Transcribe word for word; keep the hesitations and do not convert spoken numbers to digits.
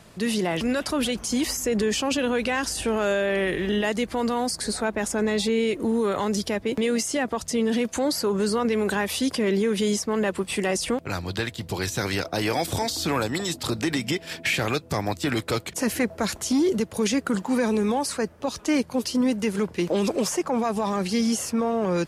de village. Notre objectif, c'est de changer le regard sur euh, la dépendance, que ce soit personnes âgées ou euh, handicapées, mais aussi apporter une réponse aux besoins démographiques euh, liés au vieillissement de la population. Un modèle qui pourrait servir ailleurs en France, selon la ministre déléguée Charlotte Parmentier-Lecoq. Ça fait partie des projets que le gouvernement souhaite porter et continuer de développer. On, on sait qu'on va avoir un vieillissement euh,